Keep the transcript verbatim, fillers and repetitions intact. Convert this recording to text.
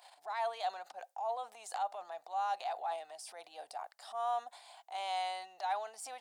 Riley. I'm going to put all of these up on my blog at y m s radio dot com, and I want to see what